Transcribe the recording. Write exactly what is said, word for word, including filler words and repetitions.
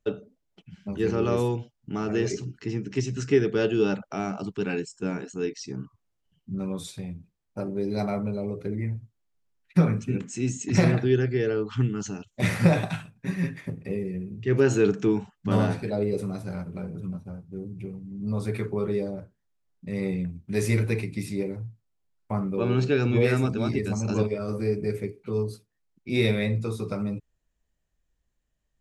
Ya has Entonces, hablado más de esto. ¿Qué sientes, qué sientes que te puede ayudar a, a superar esta, esta adicción? no lo sé. Tal vez ganarme la lotería. No, mentira. Sí, sí, si no tuviera que ver algo con azar, Eh, ¿qué puedes hacer tú no, es para... que la vida es un azar, la vida es un azar. Yo, yo no sé qué podría eh, decirte que quisiera Por lo menos cuando que hagas muy bien las ves y matemáticas? estamos Hace, rodeados de, de efectos y de eventos totalmente